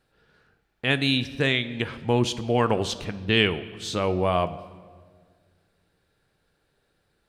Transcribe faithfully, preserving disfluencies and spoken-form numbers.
anything most mortals can do. So, uh,